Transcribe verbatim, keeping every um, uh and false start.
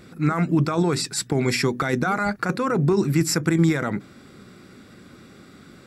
Нам удалось с помощью Кайдара, который был вице-премьером,